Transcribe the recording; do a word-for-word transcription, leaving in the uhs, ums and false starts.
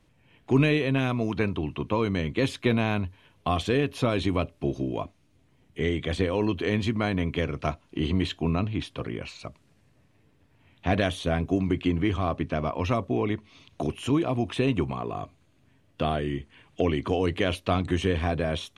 Kun ei enää muuten tultu toimeen keskenään, aseet saisivat puhua. Eikä se ollut ensimmäinen kerta ihmiskunnan historiassa. Hädässään kumpikin vihaa pitävä osapuoli kutsui avukseen Jumalaa. Tai oliko oikeastaan kyse hädästä?